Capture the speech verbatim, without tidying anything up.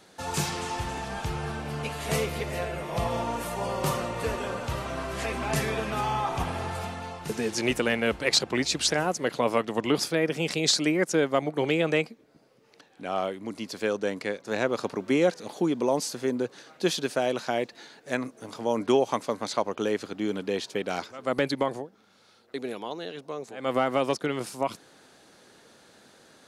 Ik geef je er hoofd voor terug. Geef mij de nacht. Het is niet alleen extra politie op straat, maar ik geloof ook er wordt luchtverdediging geïnstalleerd. Uh, waar moet ik nog meer aan denken? Nou, je moet niet te veel denken. We hebben geprobeerd een goede balans te vinden tussen de veiligheid en een gewoon doorgang van het maatschappelijk leven gedurende deze twee dagen. Waar, waar bent u bang voor? Ik ben helemaal nergens bang voor. Nee, maar waar, wat, wat kunnen we verwachten?